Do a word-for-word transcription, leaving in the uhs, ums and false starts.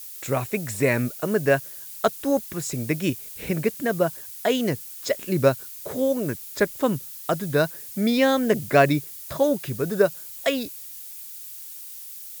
traffic jam ꯑꯃꯗ ꯑꯇꯣꯞꯄꯁꯤꯡꯗꯒꯤ ꯍꯦꯟꯒꯠꯅꯕ ꯑꯩꯅ ꯆꯠꯂꯤꯕ ꯈꯣꯡꯅ ꯆꯠꯐꯝ ꯑꯗꯨꯗ ꯃꯤꯌꯥꯝꯅ ꯒꯥꯔꯤ ꯊꯧꯈꯤꯕꯗꯨꯗ ꯑꯩ